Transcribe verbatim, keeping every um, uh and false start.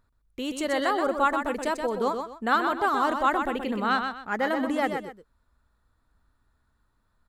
Teacher எல்லாம் ஒரு பாடம் படிச்சா போதும், நான் மட்டும் ஆறு பாடம் படிக்கணுமா? அதெல்லாம் முடியாது.